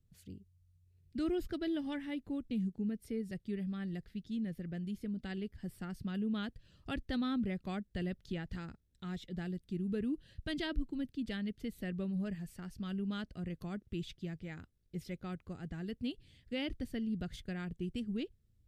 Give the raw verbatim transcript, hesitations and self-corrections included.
Free. दो रोज कबल Lahore high court ने हुकूमत से ज़की रहमान लखवी की नजरबंदी से मुतालिक हसास मालूमात और तमाम रिकॉर्ड तलब किया था। आज अदालत के रूबरू पंजाब हुकूमत की जानिब से सरबमोहर हसास मालूमात और रिकॉर्ड पेश किया गया। इस रिकॉर्ड को अदालत ने गैर तसल्ली बख्श करार देते हुए